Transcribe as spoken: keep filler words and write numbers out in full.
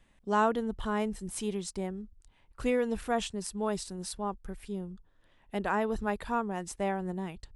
Loud in the pines and cedars dim, clear in the freshness moist in the swamp perfume, and I with my comrades there in the night.